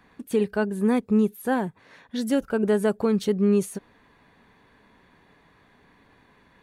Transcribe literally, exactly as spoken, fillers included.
Тель, как знать, Ница ждет, когда закончат дни с...